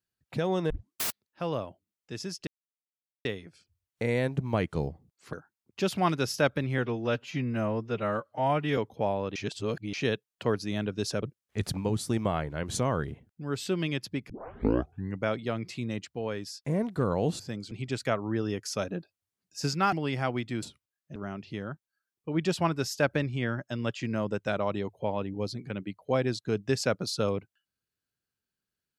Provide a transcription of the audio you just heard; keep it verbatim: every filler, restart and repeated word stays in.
Killing it. Hello, this is Dave. And Michael. For Just wanted to step in here to let you know that our audio quality is just shit towards the end of this episode. It's mostly mine. I'm sorry. We're assuming it's because about young teenage boys. And girls. Things. And he just got really excited. This is not normally how we do around here. But we just wanted to step in here and let you know that that audio quality wasn't going to be quite as good this episode.